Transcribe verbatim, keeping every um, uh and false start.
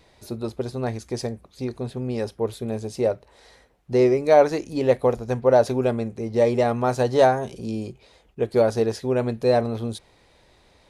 Estos dos personajes que se han sido consumidas por su necesidad de vengarse, y la cuarta temporada seguramente ya irá más allá y lo que va a hacer es seguramente darnos un